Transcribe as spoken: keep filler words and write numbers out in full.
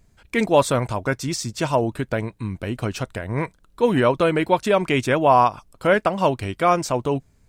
經過上頭嘅指示之後，決定唔俾佢出境。高如有對美國之音記者話，佢喺等候期間受到